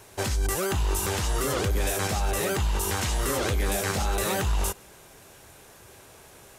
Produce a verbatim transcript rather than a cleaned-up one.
Girl, look at that body. Girl, look at that body.